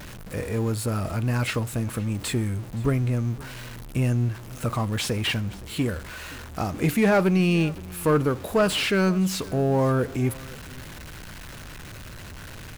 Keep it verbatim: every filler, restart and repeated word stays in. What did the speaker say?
it, it was a, a natural thing for me to bring him in the conversation here. Um, if you have any further questions, or if